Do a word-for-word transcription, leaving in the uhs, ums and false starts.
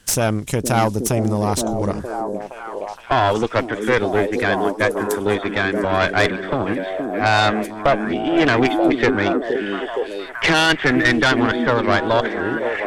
Um, curtailed the team in the last quarter. Oh, look, I prefer to lose a game like that than to lose a game by eighty points. Um, but, you know, we, we certainly can't and, and don't want to celebrate losses.